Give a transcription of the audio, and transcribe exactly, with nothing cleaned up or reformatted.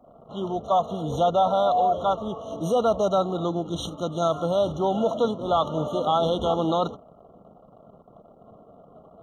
कि वो काफ़ी ज़्यादा है और काफ़ी ज़्यादा तादाद में लोगों की शिरकत यहाँ पे है जो मुख्तलिफ इलाकों से आए हैं, चाहे वो नॉर्थ